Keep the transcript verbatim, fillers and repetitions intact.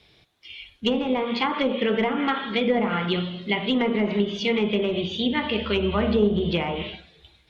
Viene lanciato il programma Vedo Radio, la prima trasmissione televisiva che coinvolge i D J.